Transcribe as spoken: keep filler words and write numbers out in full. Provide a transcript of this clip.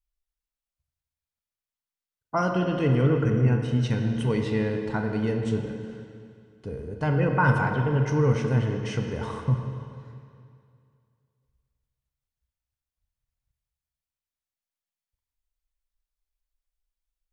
啊，对对对，牛肉肯定要提前做一些它那个腌制的，对，但没有办法，这边的猪肉实在是吃不了。